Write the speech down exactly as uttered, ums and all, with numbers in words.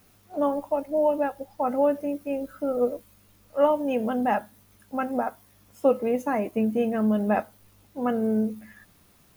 น้องขอโทษแบบขอโทษจริง ๆ คือรอบนี้มันแบบ มันแบบสุดวิสัยจริง ๆ อะ มันแบบ มัน